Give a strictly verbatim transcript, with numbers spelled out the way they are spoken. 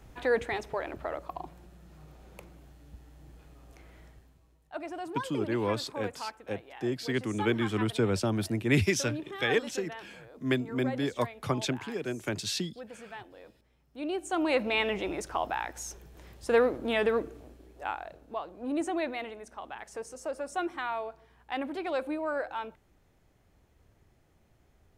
a transport and a protocol. Betyder det jo også, at, at det er ikke sikkert, at du nødvendigvis har lyst til at være sammen med sådan en kineser reelt set, men, men ved at kontemplere den fantasi. You need some way of managing these callbacks. So there, you know, there, uh, well, you need some way of managing these callbacks. So, so, so somehow, and in particular, if we were um,